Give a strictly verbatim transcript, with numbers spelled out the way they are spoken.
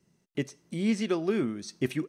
It's easy to lose if you